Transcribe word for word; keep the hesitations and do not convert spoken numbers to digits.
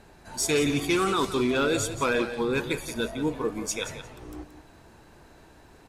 Se eligieron autoridades para el Poder Legislativo Provincial.